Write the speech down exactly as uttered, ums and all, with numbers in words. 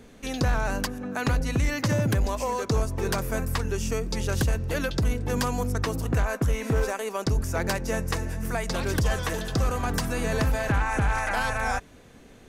Elle m'a dit Lil J, mais moi au dos de la fête, full de cheveux, puis j'achète. Et le prix de ma montre, ça construit quatre immeubles. J'arrive en Dux, ça gadget, fly dans le jet, automatisé, elle est Ferrari.